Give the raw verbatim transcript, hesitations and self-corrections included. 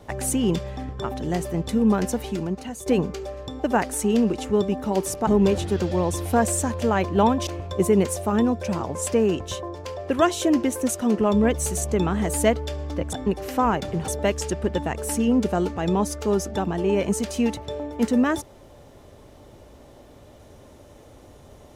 vaccine after less than two months of human testing. The vaccine, which will be called homage to the world's first satellite launch, is in its final trial stage. The Russian business conglomerate Systema has said the Sputnik five expects to put the vaccine developed by Moscow's Gamaleya Institute into mass